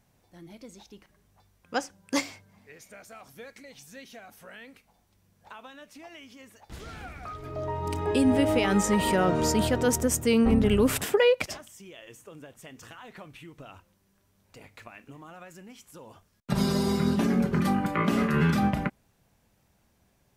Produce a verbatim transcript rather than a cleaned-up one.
Dann hätte sich die... Was? Ist das auch wirklich sicher, Frank? Aber natürlich ist... Inwiefern sicher? Sicher, dass das Ding in die Luft fliegt? Das hier ist unser Zentralcomputer. Der qualmt normalerweise nicht so.